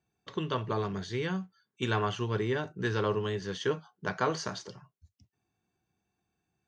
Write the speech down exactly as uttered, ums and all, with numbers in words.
Es pot contemplar la masia i la masoveria des de la urbanització de Cal Sastre.